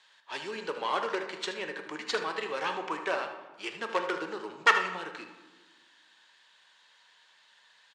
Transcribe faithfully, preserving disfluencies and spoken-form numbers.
ஐயோ, இந்த modular kitchen எனக்கு பிடிச்ச மாதிரி வராம போயிட்டா என்ன பண்றதுன்னு ரொம்ப பயமா இருக்கு.